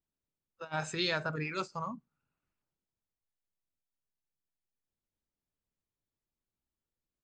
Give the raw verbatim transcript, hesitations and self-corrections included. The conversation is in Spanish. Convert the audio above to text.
Ah, sí, hasta peligroso, ¿no?